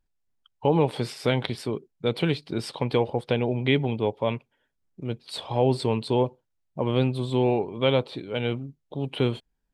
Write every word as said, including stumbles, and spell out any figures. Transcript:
Homeoffice ist eigentlich so, natürlich, es kommt ja auch auf deine Umgebung drauf an, mit zu Hause und so. Aber wenn du so relativ eine gute